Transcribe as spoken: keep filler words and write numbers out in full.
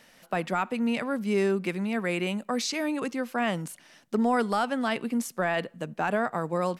by dropping me a review, giving me a rating, or sharing it with your friends. The more love and light we can spread, the better our world